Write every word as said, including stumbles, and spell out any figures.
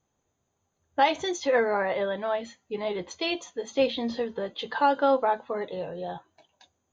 Licensed to Aurora, Illinois, United States, the station serves the Chicago-Rockford area.